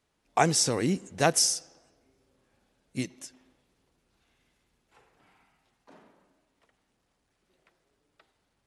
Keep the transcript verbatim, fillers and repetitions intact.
I'm sorry, that's it.